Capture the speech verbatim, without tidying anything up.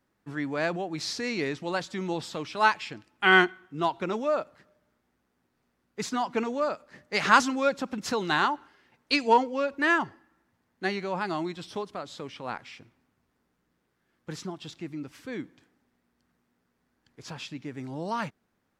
everywhere, what we see is, well, let's do more social action. Uh, not going to work. It's not going to work. It hasn't worked up until now. It won't work now. Now you go, hang on, we just talked about social action. But it's not just giving the food. It's actually giving life.